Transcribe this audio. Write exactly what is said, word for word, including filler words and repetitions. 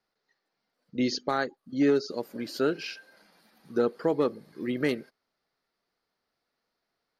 Despite years of research, the problem remained.